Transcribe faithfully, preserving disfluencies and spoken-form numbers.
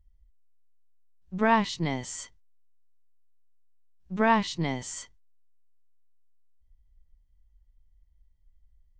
brashness, brashness.